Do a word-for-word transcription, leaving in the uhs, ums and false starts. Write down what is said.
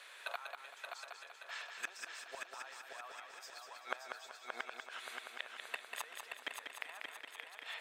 I'm interested. This is what I value. This is what matters to me. And they can be an advocate